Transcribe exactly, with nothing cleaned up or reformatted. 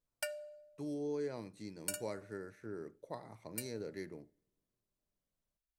多样技能，或者是是跨行业的这种